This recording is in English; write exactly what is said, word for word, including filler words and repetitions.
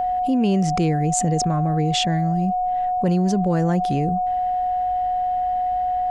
"He means dearie," said his mama reassuringly. "When he was a boy like you."